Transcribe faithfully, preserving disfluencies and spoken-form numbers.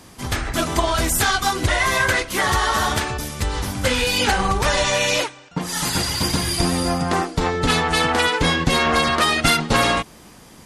The Voice of America, V O A.